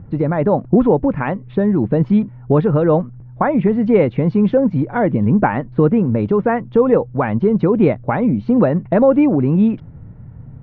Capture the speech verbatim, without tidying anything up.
事件脉动无所不谈，深入分析。我是何荣，寰宇全世界全新升级 二点零 版，锁定每周三、周六晚间九点，寰宇新闻 M O D 五零一。